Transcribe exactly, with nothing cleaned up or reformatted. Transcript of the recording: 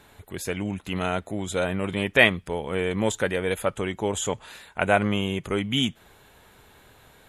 Questa è l'ultima accusa in ordine di tempo, eh, Mosca di avere fatto ricorso ad armi proibite.